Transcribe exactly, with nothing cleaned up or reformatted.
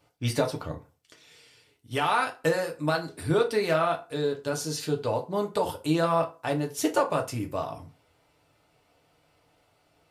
wie es dazu kam. Ja, äh, man hörte ja, äh, dass es für Dortmund doch eher eine Zitterpartie war.